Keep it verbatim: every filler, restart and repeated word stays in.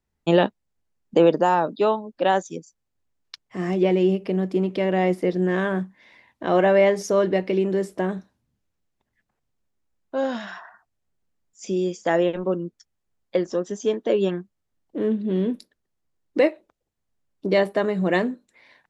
Mela, de verdad, yo, gracias. Ah, ya le dije que no tiene que agradecer nada. Ahora vea el sol, vea qué lindo está. Ah, sí, está bien bonito. El sol se siente bien. Ujú. Ve, ya está mejorando.